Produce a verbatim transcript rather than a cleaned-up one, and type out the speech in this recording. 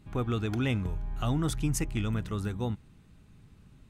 pueblo de Bulengo, a unos quince kilómetros de Goma.